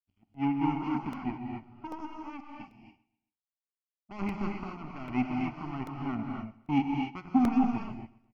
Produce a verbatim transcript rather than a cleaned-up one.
Well, he's the son of God. He can eat for my son. He, but who is it?